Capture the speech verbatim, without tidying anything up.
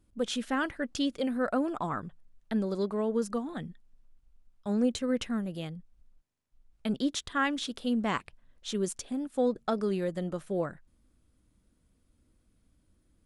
But she found her teeth in her own arm, and the little girl was gone, only to return again. And each time she came back, she was tenfold uglier than before.